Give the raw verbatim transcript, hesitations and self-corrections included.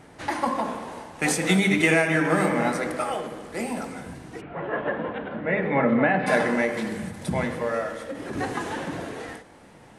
They said, you need to get out of your room. And I was like, oh, damn. Amazing what a mess I can make in twenty-four hours.